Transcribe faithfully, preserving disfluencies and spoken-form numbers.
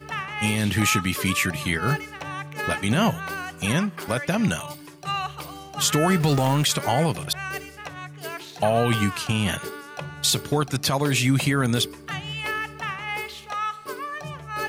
and who should be featured here, let me know and let them know. Story belongs to all of us. All you can. Support the tellers you hear in this